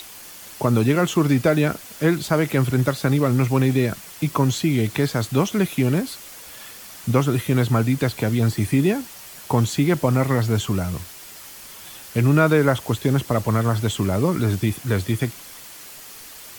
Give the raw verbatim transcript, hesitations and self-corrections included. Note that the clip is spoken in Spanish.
Cuando llega al sur de Italia, él sabe que enfrentarse a Aníbal no es buena idea y consigue que esas dos legiones, dos legiones malditas que había en Sicilia, consigue ponerlas de su lado. En una de las cuestiones para ponerlas de su lado, les, di- les dice